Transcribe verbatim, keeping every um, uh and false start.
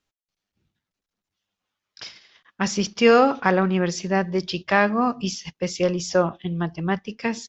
Asistió a la Universidad de Chicago y se especializó en matemáticas